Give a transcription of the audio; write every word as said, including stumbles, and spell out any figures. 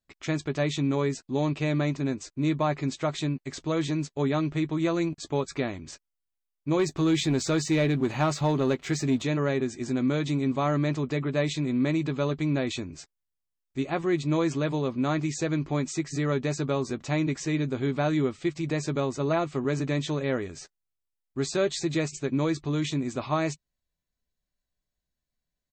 transportation noise, lawn care maintenance, nearby construction, explosions, or young people yelling, sports games. Noise pollution associated with household electricity generators is an emerging environmental degradation in many developing nations. The average noise level of ninety-seven point six zero decibels obtained exceeded the W H O value of fifty decibels allowed for residential areas. Research suggests that noise pollution is the highest